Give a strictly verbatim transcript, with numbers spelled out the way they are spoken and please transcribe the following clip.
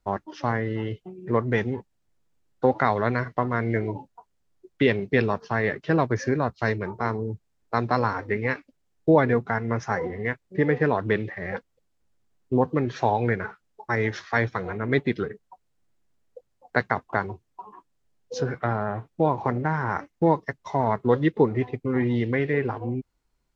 หลอดไฟรถเบนซ์ตัวเก่าแล้วนะประมาณหนึ่งเปลี่ยนเปลี่ยนหลอดไฟอ่ะแค่เราไปซื้อหลอดไฟเหมือนตามตามตลาดอย่างเงี้ยขั้วเดียวกันมาใส่อย่างเงี้ยที่ไม่ใช่หลอดเบนซ์แท้รถมันฟ้องเลยนะไฟไฟฝั่งนั้นนะไม่ติดเลยแต่กลับกันเอ่อพวก Honda พวก Accord รถญี่ปุ่นที่เทคโนโลยีไม่ได้ล้